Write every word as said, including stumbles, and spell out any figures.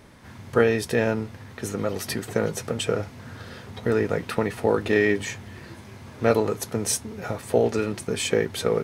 brazed in because the metal's too thin. It's a bunch of really like twenty-four gauge metal that's been uh, folded into this shape, so it